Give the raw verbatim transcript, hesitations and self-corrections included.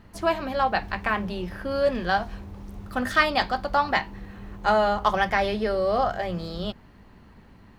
ช่วยทำให้เราแบบอาการดีขึ้นแล้วคนไข้เนี่ยก็ต้องแบบเอ่อออกกำลังกายเยอะๆอะไรอย่างนี้